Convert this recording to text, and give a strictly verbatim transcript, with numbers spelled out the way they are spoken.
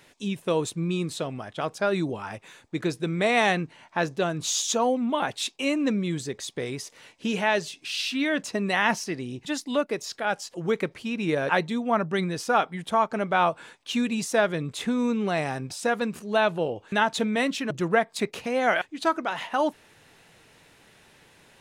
ethos means so much. I'll tell you why. Because the man has done so much in the music space. He has sheer tenacity. Just look at Scott's Wikipedia. I do want to bring this up. You're talking about Q D seven, Toonland, Seventh Level, not to mention Direct to Care. You're talking about health